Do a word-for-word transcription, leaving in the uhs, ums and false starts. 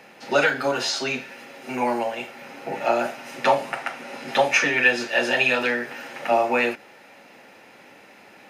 Let her go to sleep normally. Uh, don't don't treat it as, as any other uh, way of